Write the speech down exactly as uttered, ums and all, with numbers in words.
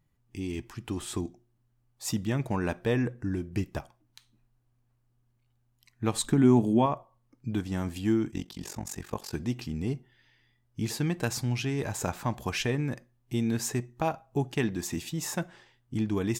est plutôt sot, si bien qu'on l'appelle le bêta. Lorsque le roi devient vieux et qu'il sent ses forces décliner, il se met à songer à sa fin prochaine et ne sait pas auquel de ses fils il doit laisser